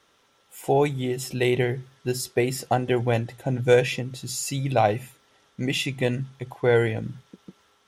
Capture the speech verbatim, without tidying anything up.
Four years later, the space underwent conversion to Sea Life Michigan Aquarium.